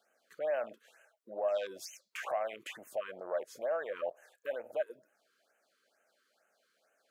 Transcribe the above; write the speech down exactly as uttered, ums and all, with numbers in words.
command was trying to find the right scenario, and